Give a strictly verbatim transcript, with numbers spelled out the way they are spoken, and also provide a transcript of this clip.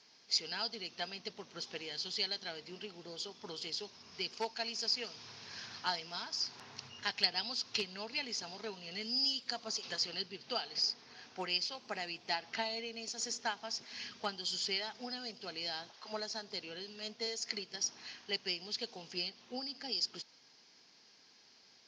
Gestionados directamente por Prosperidad Social a través de un riguroso proceso de focalización. Además, aclaramos que no realizamos reuniones ni capacitaciones virtuales. Por eso, para evitar caer en esas estafas, cuando suceda una eventualidad como las anteriormente descritas, le pedimos que confíen única y exclusivamente